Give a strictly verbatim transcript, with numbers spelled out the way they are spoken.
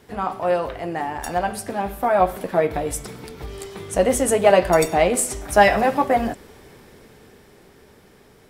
Coconut oil in there, and then I'm just going to fry off the curry paste. So this is a yellow curry paste, so I'm going to pop in